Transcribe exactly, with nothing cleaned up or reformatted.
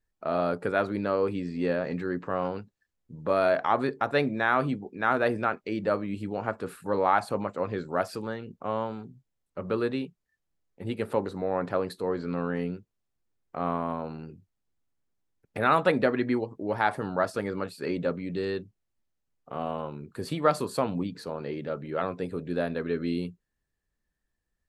uh, because as we know, he's yeah injury prone. But I I think now he now that he's not in A E W, he won't have to rely so much on his wrestling um ability, and he can focus more on telling stories in the ring. Um, and I don't think W W E will, will have him wrestling as much as A E W did. Um, because he wrestled some weeks on A E W. I don't think he'll do that in W W E.